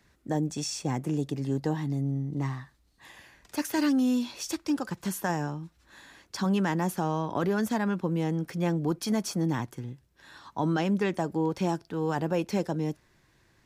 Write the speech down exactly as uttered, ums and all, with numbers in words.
넌지시 아들 얘기를 유도하는 나. 짝사랑이 시작된 것 같았어요. 정이 많아서 어려운 사람을 보면 그냥 못 지나치는 아들. 엄마 힘들다고 대학도 아르바이트 해가며